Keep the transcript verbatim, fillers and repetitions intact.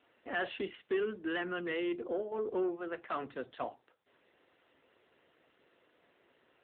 as she spilled lemonade all over the countertop.